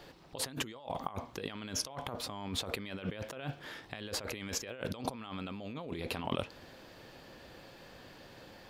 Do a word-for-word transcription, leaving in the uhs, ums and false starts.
Och sen tror jag att ja, men en startup som söker medarbetare eller söker investerare, de kommer att använda många olika kanaler.